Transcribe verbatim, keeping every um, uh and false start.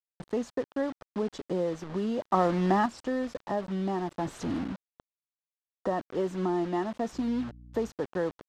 Facebook group, which is We Are Masters of Manifesting. That is my manifesting Facebook group,